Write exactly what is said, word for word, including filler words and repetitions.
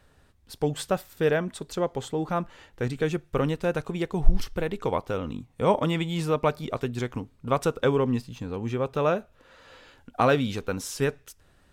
spousta firem, co třeba poslouchám, tak říkají, že pro ně to je takový jako hůř predikovatelný. Jo, oni vidí, že zaplatí, a teď řeknu, dvacet euro měsíčně za uživatele, ale ví, že ten svět